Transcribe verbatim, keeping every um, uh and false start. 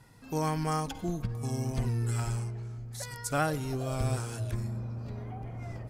Wamakukonda sataiwale